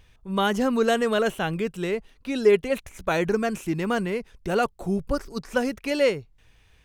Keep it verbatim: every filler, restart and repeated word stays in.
माझ्या मुलाने मला सांगितले की लेटेस्ट स्पायडरमॅन सिनेमाने त्याला खूपच उत्साहित केले.